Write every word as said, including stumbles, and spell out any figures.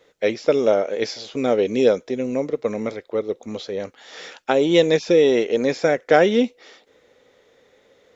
Ahí está la, esa es una avenida, tiene un nombre, pero no me recuerdo cómo se llama. Ahí en ese, en esa calle,